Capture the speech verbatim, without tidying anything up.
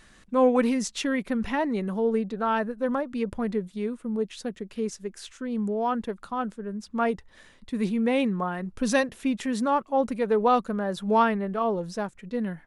Nor would his cheery companion wholly deny that there might be a point of view from which such a case of extreme want of confidence might, to the humane mind, present features not altogether welcome as wine and olives after dinner.